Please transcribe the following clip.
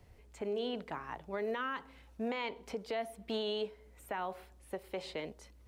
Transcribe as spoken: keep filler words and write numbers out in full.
to need God. We're not meant to just be self-sufficient.